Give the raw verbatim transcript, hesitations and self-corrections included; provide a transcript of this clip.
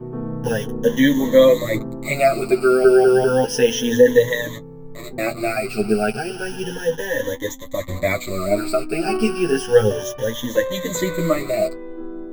Like, a dude will go, like, hang out with a girl, girl, say she's into him, and that night she'll be like, I invite you to my bed, like it's the fucking Bachelorette or something, I give you this rose. Like, she's like, you can sleep in my bed.